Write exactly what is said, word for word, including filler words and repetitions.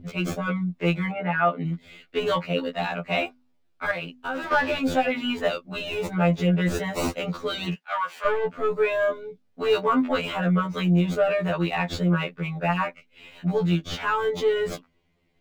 It takes some figuring it out and being okay with that, okay? All right, other marketing strategies that we use in my gym business include a referral program. We at one point had a monthly newsletter that we actually might bring back. We'll do challenges.